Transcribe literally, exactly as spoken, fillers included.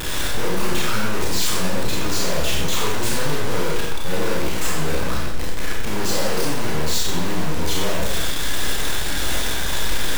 Welcome to Harry's Romantic Transactions for his neighborhood, already from them. He was all eagerness to move his right.